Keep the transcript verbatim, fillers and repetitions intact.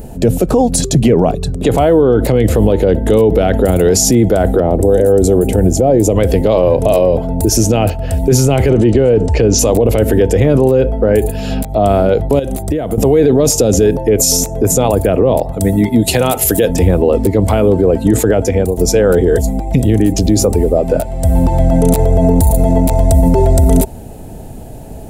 difficult to get right. If I were coming from like a Go background or a C background where errors are returned as values, I might think, uh-oh, uh-oh, this is not this is not going to be good, because uh, what if I forget to handle it, right? Uh, but yeah, but the way that Rust does it, it's it's not like that at all. I mean, you, you cannot forget to handle it. The compiler will be like, you forgot to handle this error here. You need to do something about that.